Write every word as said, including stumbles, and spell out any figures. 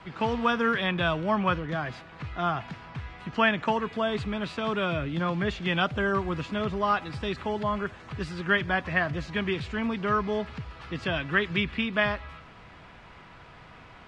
Cold weather and uh, warm weather guys. Uh, if you play in a colder place, Minnesota, you know, Michigan, up there where the snows a lot and it stays cold longer, this is a great bat to have. This is going to be extremely durable. It's a great B P bat.